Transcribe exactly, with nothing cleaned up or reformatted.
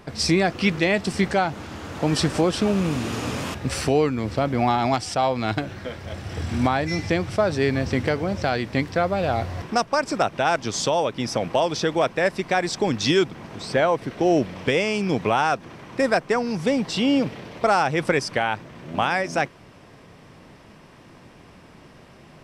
Sim, aqui dentro fica como se fosse um, um forno, sabe? Uma, uma sauna. Mas não tem o que fazer, né? Tem que aguentar e tem que trabalhar. Na parte da tarde, o sol aqui em São Paulo chegou até a ficar escondido. O céu ficou bem nublado. Teve até um ventinho para refrescar. Mas aqui